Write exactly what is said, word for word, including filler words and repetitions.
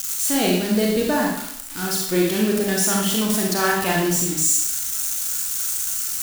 Say when they'd be back, asked Brayden with an assumption of entire carelessness.